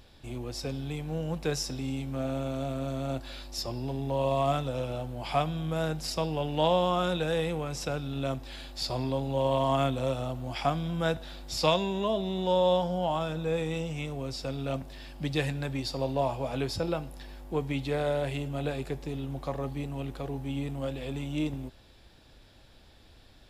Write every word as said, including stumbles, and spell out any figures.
وسلموا تسليما صلى الله على محمد صلى الله عليه وسلم صلى الله على محمد صلى الله عليه وسلم بجاه النبي صلى الله عليه وسلم وبجاه ملائكة المقربين والكروبيين والعليين.